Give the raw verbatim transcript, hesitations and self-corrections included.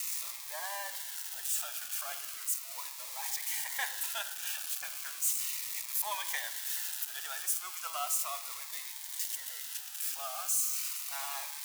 too bad. I just hope and pray that there is more in the latter camp than there is in the former camp. But anyway, this will be the last time that we're meeting together in class. Um,